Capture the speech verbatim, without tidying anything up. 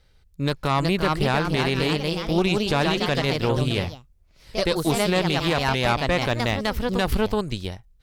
नकामी दा ख्याल मेरे लेई पूरी चाल्ली कन्नै द्रोही ऐ ते उसलै मिगी अपने आपै कन्नै नफरत होंदी ऐ।